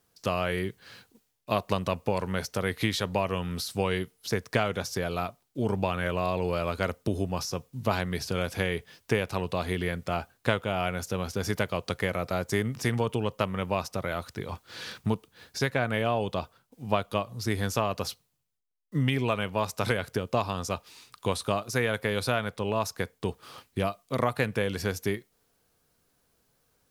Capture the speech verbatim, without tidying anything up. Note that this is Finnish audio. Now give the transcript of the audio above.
tai Atlantan pormestari Keisha Bottoms voi sitten käydä siellä urbaaneilla alueilla, käydä puhumassa vähemmistöille, että hei, teidät halutaan hiljentää, käykää äänestämästä ja sitä kautta kerätä. Että siinä, siinä voi tulla tämmöinen vastareaktio, mutta sekään ei auta, vaikka siihen saataisiin millainen vastareaktio tahansa, koska sen jälkeen, jos äänet on laskettu ja rakenteellisesti